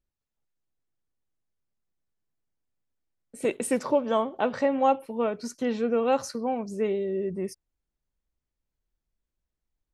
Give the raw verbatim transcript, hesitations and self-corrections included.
C'est c'est trop bien. Après, moi, pour euh, tout ce qui est jeu d'horreur, souvent on faisait des